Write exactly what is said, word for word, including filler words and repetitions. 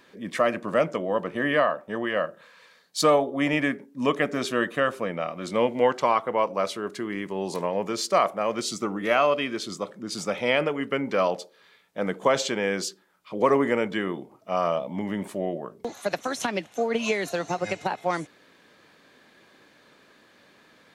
You tried to prevent the war, but here you are. Here we are. So we need to look at this very carefully now. There's no more talk about lesser of two evils and all of this stuff. Now this is the reality. This is the this is the hand that we've been dealt. And the question is, what are we going to do uh, moving forward? For the first time in forty years, the Republican platform